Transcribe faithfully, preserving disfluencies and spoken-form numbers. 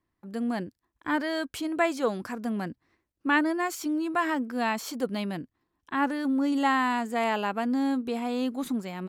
हाबदोंमोन आरो फिन बायजोआव ओंखारदोंमोन मानोना सिंनि बाहागोआ सिदोबनायमोन आरो मैला जायालाबानो बेहाय गसंजायामोन।